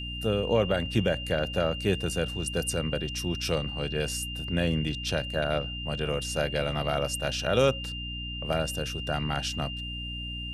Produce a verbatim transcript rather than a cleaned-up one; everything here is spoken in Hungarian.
Orbán kibekkelte a kétezer-húsz decemberi csúcson, hogy ezt ne indítsák el Magyarország ellen a választás előtt, a választás után másnap